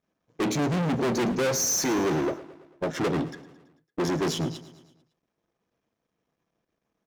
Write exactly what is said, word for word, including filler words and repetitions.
est une ville du comté d'Osceola, en Floride, aux États-Unis.